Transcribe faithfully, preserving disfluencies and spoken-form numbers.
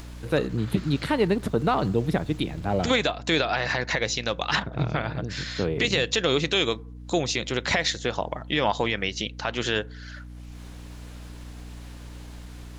在你就你看见能存到，你都不想去点它了。对的，对的，哎，还是开个新的吧。呃、对，并且这种游戏都有个共性，就是开始最好玩，越往后越没劲。它就是